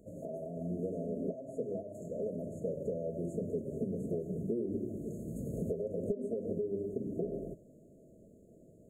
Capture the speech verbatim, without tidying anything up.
Um, you know, lots and lots of elements that uh, we simply couldn't afford to do. But what they could afford to do was pretty cool.